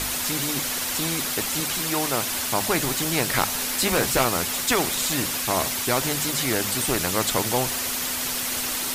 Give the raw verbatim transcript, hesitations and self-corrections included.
G P G G P U 呢啊绘图晶片卡，基本上呢就是啊聊天机器人之所以能够成功